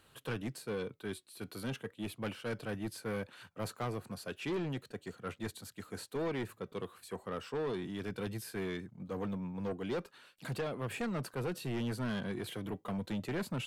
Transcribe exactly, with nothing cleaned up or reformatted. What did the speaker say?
Это традиция. То есть, это, знаешь, как есть большая традиция рассказов на сочельник, таких рождественских историй, в которых все хорошо, и этой традиции довольно много лет. Хотя, вообще, надо сказать, я не знаю, если вдруг кому-то интересно,